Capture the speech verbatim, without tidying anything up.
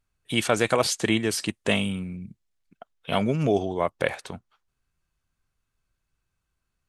e fazer aquelas trilhas que tem em algum morro lá perto.